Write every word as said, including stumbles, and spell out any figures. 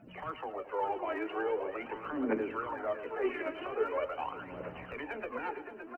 Partial withdrawal by Israel will lead to permanent Israeli occupation of southern Lebanon. It isn't a matter.